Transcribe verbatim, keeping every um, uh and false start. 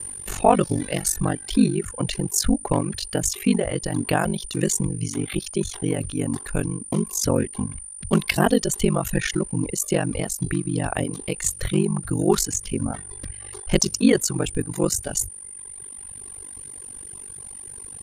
Forderung erstmal tief und hinzu kommt, dass viele Eltern gar nicht wissen, wie sie richtig reagieren können und sollten. Und gerade das Thema Verschlucken ist ja im ersten Babyjahr ein extrem großes Thema. Hättet ihr zum Beispiel gewusst, dass